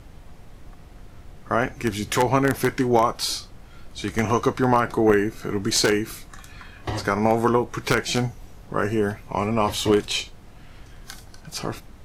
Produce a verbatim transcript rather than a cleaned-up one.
Right, gives you twelve fifty watts, so you can hook up your microwave. It'll be safe. It's got an overload protection right here, on and off switch. That's our